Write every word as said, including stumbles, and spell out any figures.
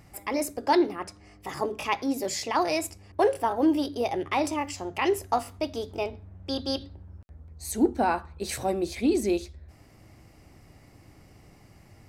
alles begonnen hat, warum K I so schlau ist und warum wir ihr im Alltag schon ganz oft begegnen. Piep, piep. Super, ich freue mich riesig.